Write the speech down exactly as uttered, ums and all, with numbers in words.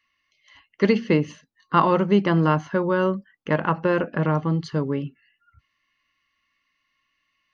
Griffith a orfu gan Ladd Hywel ger Aber yr Afon Tywi.